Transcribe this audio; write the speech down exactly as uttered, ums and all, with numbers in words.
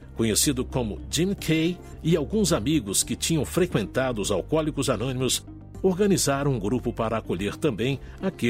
conhecido como Jim Kay, e alguns amigos que tinham frequentado os Alcoólicos Anônimos organizaram um grupo para acolher também aqueles